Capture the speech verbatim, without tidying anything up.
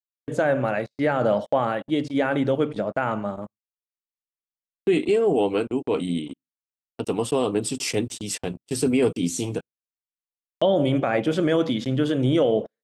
在马来西亚的话，业绩压力都会比较大吗？对，因为我们如果以怎么说呢，我们是全提成，就是没有底薪的。哦，明白，就是没有底薪，就是你有